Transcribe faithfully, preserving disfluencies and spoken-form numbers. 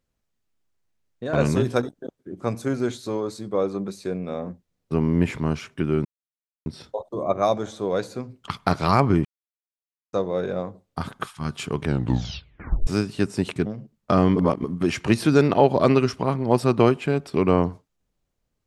Ja, oder ist so nicht? Italienisch, Französisch, so ist überall so ein bisschen, äh, So Mischmasch-Gedöns. auch so Arabisch, so, weißt du? Ach, Arabisch. Aber ja. Ach Quatsch, okay. Das hätte ich jetzt nicht gedacht. Hm? Ähm, aber sprichst du denn auch andere Sprachen außer Deutsch jetzt, oder?